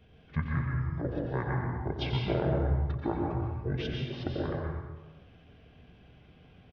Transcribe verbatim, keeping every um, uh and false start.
die noch einen nationalen Gedanken ausdruck verleihen.